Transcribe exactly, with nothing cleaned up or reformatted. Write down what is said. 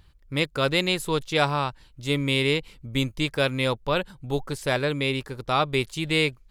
में कदें नेईं सोचेआ हा जे मेरे विनती करने उप्पर बुकसैल्लर मेरी इक कताब बेची देग!